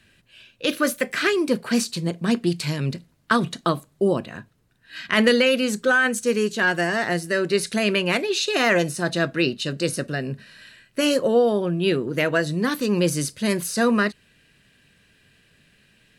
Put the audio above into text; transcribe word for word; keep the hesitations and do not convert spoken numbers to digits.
It was the kind of question that might be termed out of order, and the ladies glanced at each other as though disclaiming any share in such a breach of discipline. They all knew there was nothing Missus Plinth so much